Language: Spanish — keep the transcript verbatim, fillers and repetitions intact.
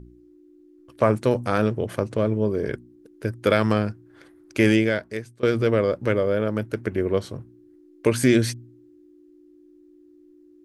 Faltó algo, faltó algo de, de trama que diga esto es de verdad, verdaderamente peligroso. Por si,